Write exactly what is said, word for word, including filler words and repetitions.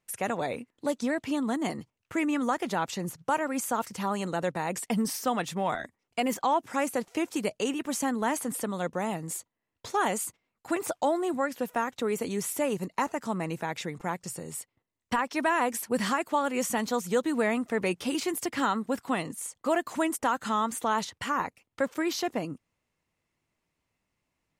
getaway, like European linen, premium luggage options, buttery soft Italian leather bags, and so much more. And is all priced at fifty to eighty percent less than similar brands. Plus, Quince only works with factories that use safe and ethical manufacturing practices. Pack your bags with high-quality essentials you'll be wearing for vacations to come with Quince. Go to quince.com slash pack for free shipping.